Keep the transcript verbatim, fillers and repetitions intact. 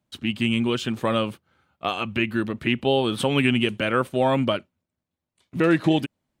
speaking English in front of uh, a big group of people. It's only going to get better for him, but very cool to